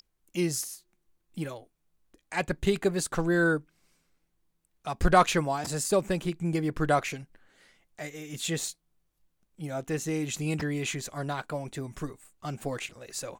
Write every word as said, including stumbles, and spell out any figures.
is, you know, at the peak of his career uh, production-wise. I still think he can give you production. It's just, you know, at this age, the injury issues are not going to improve, unfortunately. So